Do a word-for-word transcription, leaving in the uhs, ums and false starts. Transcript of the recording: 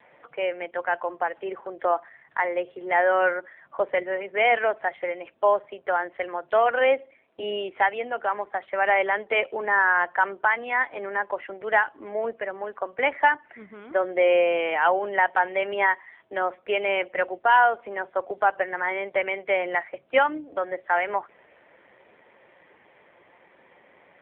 que me toca compartir junto al legislador José Luis Berros, a Yeren Espósito, a Anselmo Torres, y sabiendo que vamos a llevar adelante una campaña en una coyuntura muy, pero muy compleja, uh-huh. donde aún la pandemia nos tiene preocupados y nos ocupa permanentemente en la gestión, donde sabemos